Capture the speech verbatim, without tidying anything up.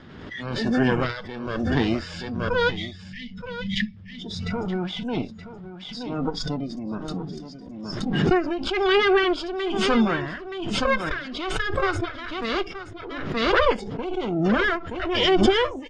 in peace, in peace. Just tell me what you mean. Slow but steady's me matter. Excuse me, can we arrange to meet somewhere? Meet somewhere. Yes, of course, not that big. Not that big. Well, it's big enough. I mean, it is.